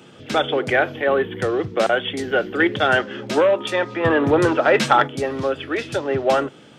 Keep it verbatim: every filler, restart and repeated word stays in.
Special guest, Haley Skarupa. She's a three-time world champion in women's ice hockey and most recently won